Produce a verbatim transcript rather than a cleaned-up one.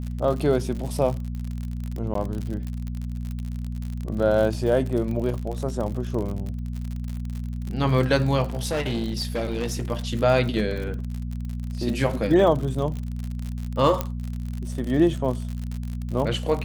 Ah ok, ouais, c'est pour ça. Moi, je me rappelle plus. Bah, c'est vrai que mourir pour ça, c'est un peu chaud. hein. Non, mais au-delà de mourir pour ça, il se fait agresser par T-Bag. euh, C'est dur quand même. Violé en plus, non? Hein? Il se fait violer, je pense. Non? Bah, je crois que